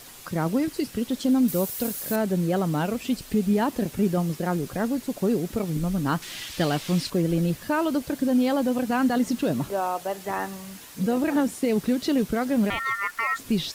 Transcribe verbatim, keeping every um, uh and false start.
Kragujevcu ispričat će nam doktorka Danijela Marošić, pedijatar pri Domu zdravlja u Kragujevcu, koju upravo imamo na telefonskoj liniji. Halo, doktorka Danijela, dobar dan, da li se čujemo? Dobar dan. Dobro nam se uključili u program.